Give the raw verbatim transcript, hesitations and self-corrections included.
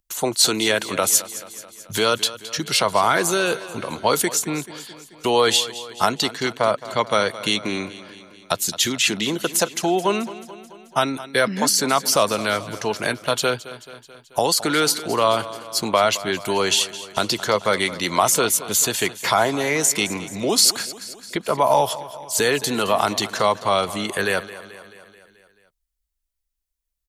funktioniert und das wird typischerweise und am häufigsten durch Antikörper Körper gegen Acetylcholinrezeptoren an der Postsynapse, also an der motorischen Endplatte, ausgelöst oder zum Beispiel durch Antikörper gegen die Muscle-Specific Kinase, gegen M U S C. Es gibt aber auch seltenere Antikörper wie L R